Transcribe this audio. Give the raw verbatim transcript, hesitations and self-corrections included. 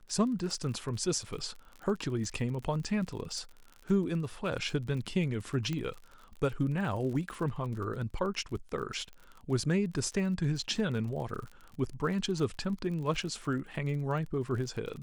Some distance from Sisyphus, Hercules came upon Tantalus, who in the flesh had been king of Phrygia, but who now, weak from hunger and parched with thirst, was made to stand to his chin in water, with branches of tempting luscious fruit hanging ripe over his head.